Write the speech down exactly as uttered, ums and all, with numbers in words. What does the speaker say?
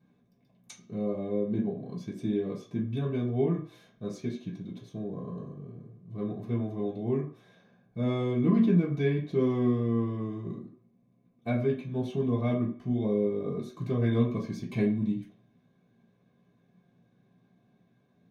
Euh, mais bon, c'était, euh, c'était bien bien drôle. Un sketch qui était de toute façon euh, vraiment, vraiment, vraiment drôle. Euh, le Weekend Update, euh, avec une mention honorable pour euh, Scooter Reynolds, parce que c'est Kyle Mooney.